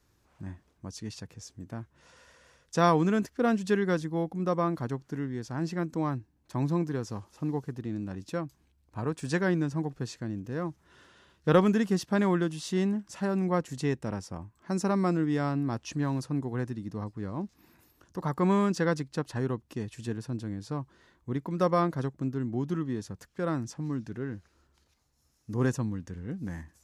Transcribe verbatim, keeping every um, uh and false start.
네, 멋지게 시작했습니다. 자, 오늘은 특별한 주제를 가지고 꿈다방 가족들을 위해서 한 시간 동안 정성 들여서 선곡해드리는 날이죠. 바로 주제가 있는 선곡표 시간인데요. 여러분들이 게시판에 올려주신 사연과 주제에 따라서 한 사람만을 위한 맞춤형 선곡을 해드리기도 하고요. 또 가끔은 제가 직접 자유롭게 주제를 선정해서 우리 꿈다방 가족분들 모두를 위해서 특별한 선물들을, 노래 선물들을 네,